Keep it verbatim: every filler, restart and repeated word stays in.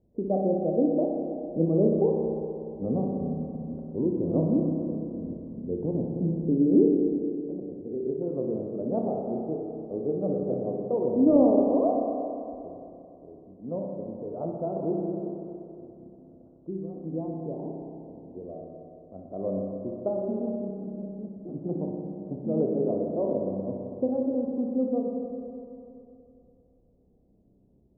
Si la ves rica, ¿le molesta? No, no, en absoluto, no. De Beethoven. ¿Sí? Bueno, pues eso es lo que me extrañaba, es que a usted no le gusta Beethoven. No. No, usted alta, rubia, activa. Ya, ya. Lleva pantalones ajustados. No, no le pega a Beethoven, ¿no? ¿Será que lo escuchó por